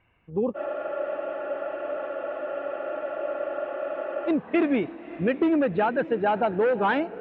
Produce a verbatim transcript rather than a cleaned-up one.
दूर, फिर भी मीटिंग में ज्यादा से ज्यादा लोग आए